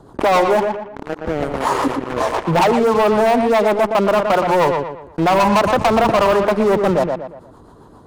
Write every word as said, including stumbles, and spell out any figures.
क्या हो गया भाई? ये बोल रहे हैं कि क्या कहते हैं पंद्रह फरवरी नवंबर से पंद्रह फरवरी तक ही ओपन रहता है।